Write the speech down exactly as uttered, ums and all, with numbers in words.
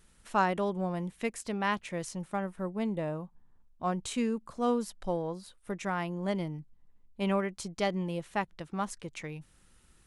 An old woman fixed a mattress in front of her window on two clothes poles for drying linen in order to deaden the effect of musketry.